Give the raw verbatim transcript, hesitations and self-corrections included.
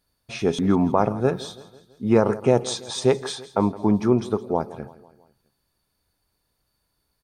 Caixes llombardes i arquets cecs amb conjunts de quatre.